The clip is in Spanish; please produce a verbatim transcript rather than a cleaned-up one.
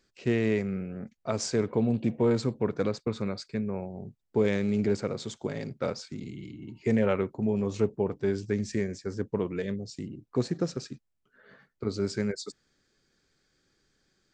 que mm, hacer como un tipo de soporte a las personas que no pueden ingresar a sus cuentas y generar como unos reportes de incidencias de problemas y cositas así. Entonces, en eso,